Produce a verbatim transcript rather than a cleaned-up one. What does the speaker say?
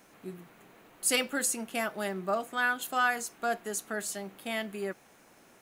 You, same person can't win both Loungeflies, but this person can be a